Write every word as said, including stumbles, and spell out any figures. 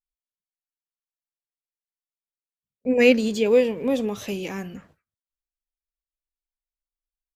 没理解为什么为什么黑暗呢？